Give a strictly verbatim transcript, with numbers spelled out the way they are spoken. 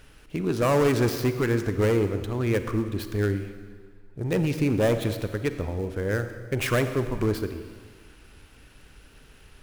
He was always as secret as the grave until he had proved his theory, and then he seemed anxious to forget the whole affair and shrank from publicity.